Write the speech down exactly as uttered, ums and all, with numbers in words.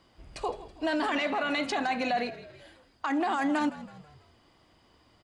ನನ್ನ ಹಣೆ ಬರನೇ ಚೆನ್ನಾಗಿಲ್ಲ ರೀ. ಅಣ್ಣ ಅಣ್ಣ